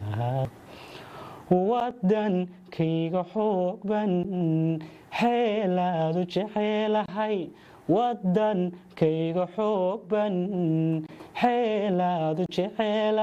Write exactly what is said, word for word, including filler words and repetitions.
waddankayga xoog ban xeelaadu jecelahay waddankayga xoog ban xeelaadu jecelahay